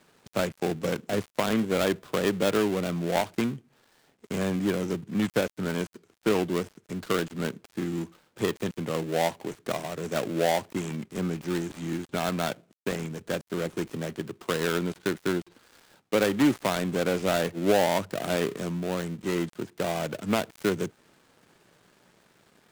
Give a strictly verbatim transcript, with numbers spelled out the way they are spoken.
cycle, but I find that I pray better when I'm walking. And, you know, the New Testament is filled with encouragement to pay attention to our walk with God, or that walking imagery is used. Now, I'm not saying that that's directly connected to prayer in the Scriptures, but I do find that as I walk, I am more engaged with God. I'm not sure that